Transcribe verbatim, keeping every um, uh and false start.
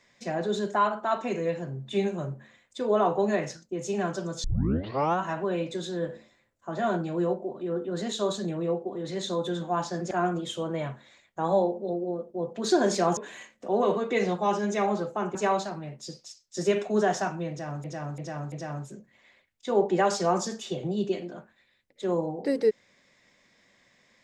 起来就是搭搭配的也很均衡。就我老公也也经常这么吃，他还会就是好像有牛油果，有有些时候是牛油果，有些时候就是花生酱，刚刚你说那样。然后我我我不是很喜欢，偶尔会变成花生酱或者放椒上面，直直接铺在上面，这样这样这样这样子。就我比较喜欢吃甜一点的，就对对。